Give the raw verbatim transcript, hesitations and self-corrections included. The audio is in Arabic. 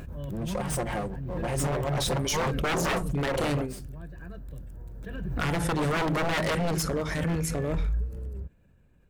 مش احسن حاجه، بحيث ان عشان مش متوظف مكاني. عارف اللي هو الجمله ارمي لصلاح ارمي لصلاح